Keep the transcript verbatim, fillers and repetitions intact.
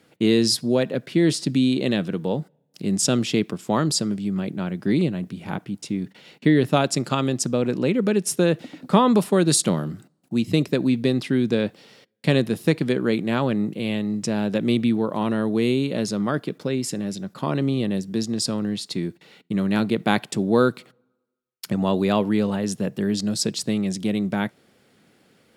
is what appears to be inevitable in some shape or form. Some of you might not agree, and I'd be happy to hear your thoughts and comments about it later, but it's the calm before the storm. We think that we've been through the kind of the thick of it right now, and and uh, that maybe we're on our way as a marketplace and as an economy and as business owners to, you know, now get back to work. And while we all realize that there is no such thing as getting back